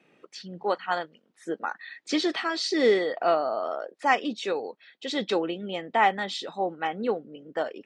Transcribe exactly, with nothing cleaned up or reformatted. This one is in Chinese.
听过他的名字嘛？其实他是呃，在一九就是九零年代那时候蛮有名的一